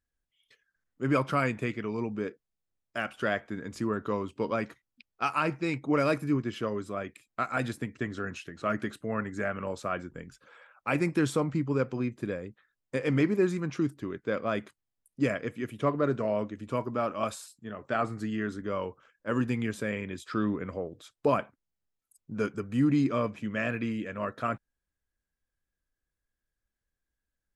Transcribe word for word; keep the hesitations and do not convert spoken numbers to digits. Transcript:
maybe I'll try and take it a little bit abstract and, and see where it goes. But like, I, I think what I like to do with the show is like, I, I just think things are interesting. So I like to explore and examine all sides of things. I think there's some people that believe today, and, and maybe there's even truth to it, that like, yeah, if, if you talk about a dog, if you talk about us, you know, thousands of years ago, everything you're saying is true and holds. But the, the beauty of humanity and our consciousness